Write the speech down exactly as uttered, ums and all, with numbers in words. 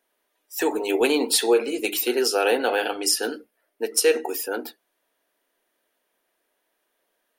Tugniwin i nettwali deg tiliẓri neɣ iɣmisen, nettargu-tent.